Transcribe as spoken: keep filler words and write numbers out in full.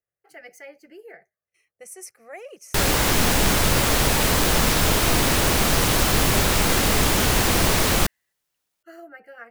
I'm excited to be here. This is great. Oh my gosh.